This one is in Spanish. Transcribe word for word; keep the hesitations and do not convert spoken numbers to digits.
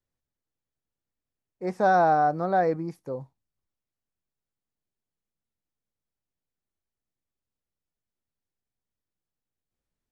Esa no la he visto.